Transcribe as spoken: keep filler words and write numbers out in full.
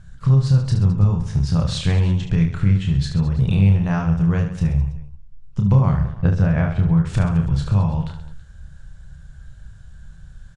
close up to them both and saw strange big creatures going in and out of the red thing. The barn, as I afterward found it was called.